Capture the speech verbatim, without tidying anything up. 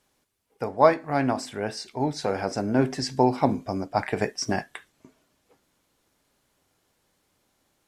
The white rhinoceros also has a noticeable hump on the back of its neck.